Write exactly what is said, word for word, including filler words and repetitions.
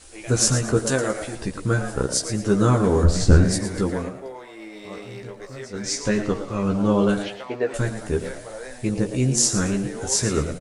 The psychotherapeutic methods in the narrower sense of the word are in the present state of our knowledge ineffective in the insane asylum.